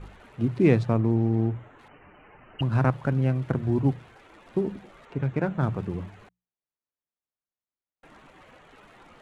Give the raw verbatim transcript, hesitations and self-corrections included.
Gitu ya, selalu mengharapkan yang terburuk tuh kira-kira kenapa tuh, Bang?